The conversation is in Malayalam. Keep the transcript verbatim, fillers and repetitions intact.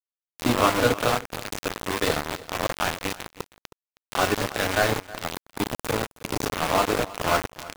ഈ വണ്ടർ കാർ കോൺസെപ്റ്റിലൂടെയാണ് അവർ അതിന് രണ്ടായിരത്തി അവാർഡുകൾ